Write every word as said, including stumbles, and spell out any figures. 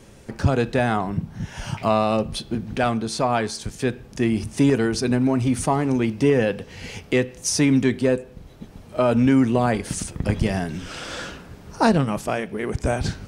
cut it down, uh, down to size to fit the theaters. And then when he finally did, it seemed to get a new life again. I don't know if I agree with that.